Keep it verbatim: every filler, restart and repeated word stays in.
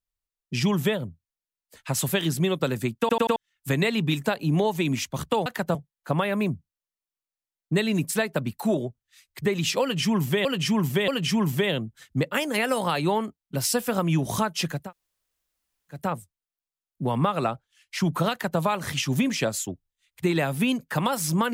ז'ול ורן. הסופר הזמין אותה לביתו, ונלי בילתה עמו ועם משפחתו כמה ימים. נלי ניצלה את הביקור כדי לשאול את ז'ול ורן, את ז'ול ורן, את ז'ול ורן, מאין היה לו רעיון לספר המיוחד שכתב. כתב. הוא אמר לה שהוא קרא כתבה על חישובים שעשו, כדי להבין כמה זמן